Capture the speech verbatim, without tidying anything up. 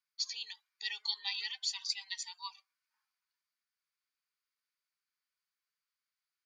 fino, pero con mayor absorción de sabor.